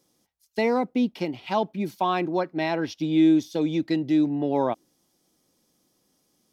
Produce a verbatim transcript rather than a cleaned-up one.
Therapy can help you find what matters to you so you can do more of it.